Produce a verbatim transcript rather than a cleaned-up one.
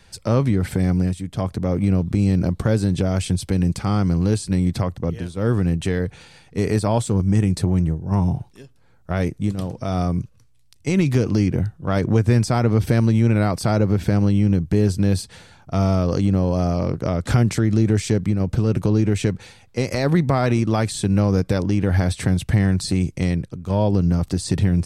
of your family, as you talked about, you know, being a present, Josh, and spending time and listening. You talked about yeah. deserving it, Jared. It's also admitting to when you're wrong, yeah. right? You know, um, any good leader, right, within inside of a family unit, outside of a family unit, business, uh, you know, uh, uh, country leadership, you know, political leadership. Everybody likes to know that that leader has transparency and gall enough to sit here and